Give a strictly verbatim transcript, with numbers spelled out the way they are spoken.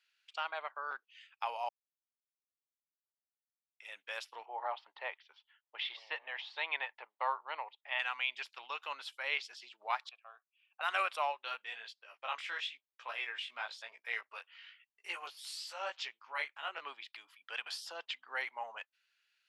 time I ever heard, I will in Best Little Whorehouse in Texas, when she's sitting there singing it to Burt Reynolds, and I mean, just the look on his face as he's watching her, and I know it's all dubbed in and stuff, but I'm sure she played or she might have sang it there, but it was such a great, I know the movie's goofy, but it was such a great moment.